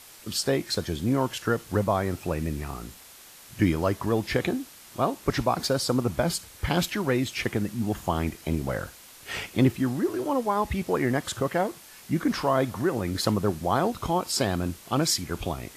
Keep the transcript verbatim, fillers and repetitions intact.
of steaks such as New York strip, ribeye, and filet mignon. Do you like grilled chicken? Well, ButcherBox has some of the best pasture-raised chicken that you will find anywhere. And if you really want to wow people at your next cookout, you can try grilling some of their wild-caught salmon on a cedar plank.